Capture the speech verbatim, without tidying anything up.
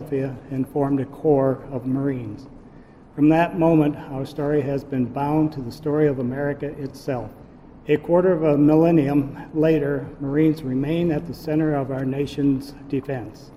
and formed a corps of Marines. From that moment, our story has been bound to the story of America itself. A quarter of a millennium later, Marines remain at the center of our nation's defense.